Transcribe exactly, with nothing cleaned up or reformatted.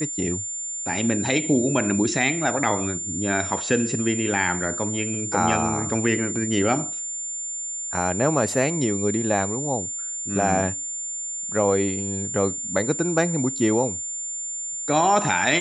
cái chịu. Tại mình thấy khu của mình là buổi sáng là bắt đầu nhờ học sinh sinh viên đi làm rồi, công nhân công nhân À, công viên nhiều lắm. à nếu mà sáng nhiều người đi làm đúng không? Ừ. Là rồi rồi bạn có tính bán thêm buổi chiều không? Có thể